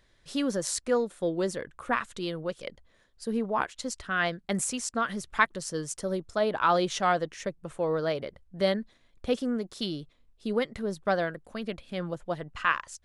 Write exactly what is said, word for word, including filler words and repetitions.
He was a skillful wizard, crafty and wicked, so he watched his time and ceased not his practices till he played Ali Shar the trick before related. Then, taking the key, he went to his brother and acquainted him with what had passed.